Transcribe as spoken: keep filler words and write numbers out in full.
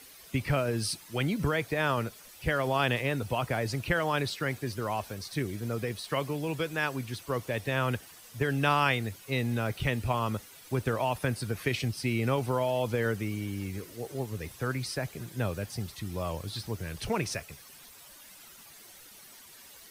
because when you break down Carolina and the Buckeyes, and Carolina's strength is their offense too, even though they've struggled a little bit in that. We just broke that down. They're nine in uh, Ken Pom with their offensive efficiency, and overall they're the, what, what were they, thirty-second? No, that seems too low. I was just looking at it. twenty-second.